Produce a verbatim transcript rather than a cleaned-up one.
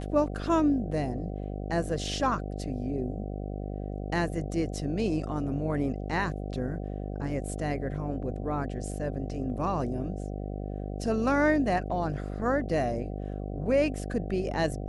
will come then as a shock to you, as it did to me on the morning after I had staggered home with Roger's seventeen volumes, to learn that on her day, wigs could be as